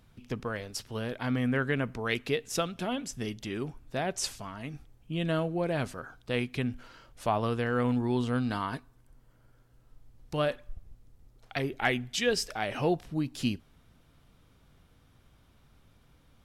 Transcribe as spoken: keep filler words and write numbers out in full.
the brand split. I mean, they're going to break it. Sometimes they do. That's fine. You know, whatever. They can follow their own rules or not. But I I just, I hope we keep